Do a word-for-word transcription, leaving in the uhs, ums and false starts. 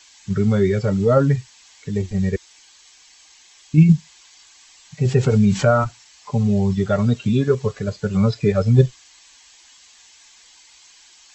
un ritmo de vida saludable que les genere y que te permita como llegar a un equilibrio, porque las personas que hacen de